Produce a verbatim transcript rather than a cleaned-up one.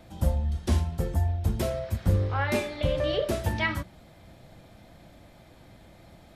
already এটা